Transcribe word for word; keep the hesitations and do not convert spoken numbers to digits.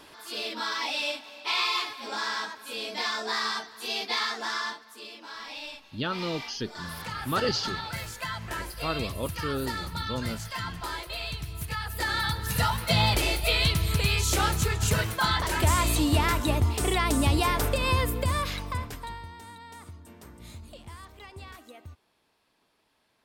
Лапті мої, ех, лапті да лапті да lapti moje. Jano krzyknął: Marysiu! Otwarła oczy, zanurzone w